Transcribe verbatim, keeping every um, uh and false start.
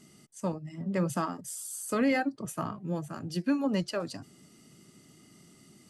そうね。でもさ、それやるとさ、もうさ、自分も寝ちゃうじゃん。